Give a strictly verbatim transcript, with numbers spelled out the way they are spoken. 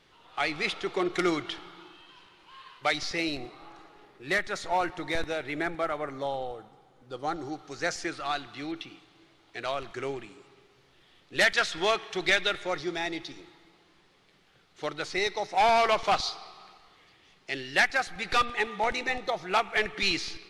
I wish to conclude by saying, let us all together remember our Lord, the one who possesses all beauty and all glory. Let us work together for humanity, for the sake of all of us, and let us become embodiment of love and peace